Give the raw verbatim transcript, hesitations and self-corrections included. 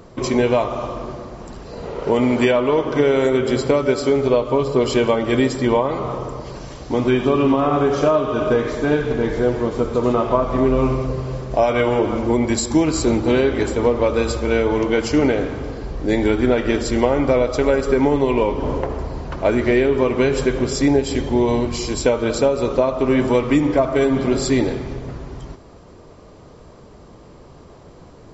cineva. Un dialog înregistrat de Sfântul Apostol și Evanghelist Ioan. Mântuitorul mai are și alte texte, de exemplu, în Săptămâna Patimilor are un, un discurs întreg, este vorba despre o rugăciune din grădina Ghețimani, dar acela este monolog. Adică el vorbește cu sine și, cu, și se adresează Tatălui vorbind ca pentru sine.